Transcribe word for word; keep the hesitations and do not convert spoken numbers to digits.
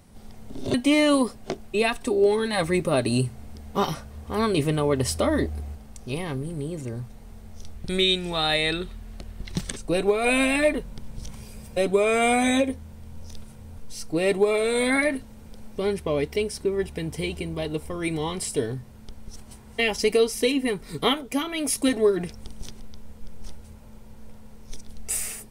What to do? You have to warn everybody. Uh, I don't even know where to start. Yeah, me neither. Meanwhile, Squidward! Squidward! Squidward! SpongeBob, I think Squidward's been taken by the furry monster. I have to go save him. I'm coming, Squidward!